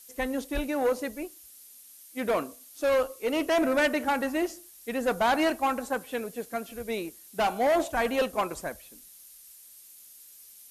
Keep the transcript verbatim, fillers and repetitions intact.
Can you still give O C P? You don't. So anytime rheumatic heart disease, it is a barrier contraception which is considered to be the most ideal contraception.